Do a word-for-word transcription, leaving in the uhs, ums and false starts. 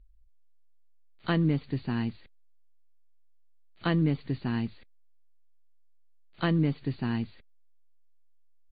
Unmysticize. Unmysticize. Unmysticize.